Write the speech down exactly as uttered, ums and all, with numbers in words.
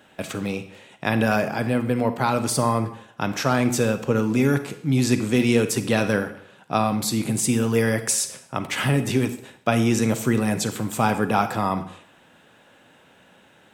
for me. And uh, I've never been more proud of the song. I'm trying to put a lyric music video together um, so you can see the lyrics. I'm trying to do it by using a freelancer from Fiverr dot com.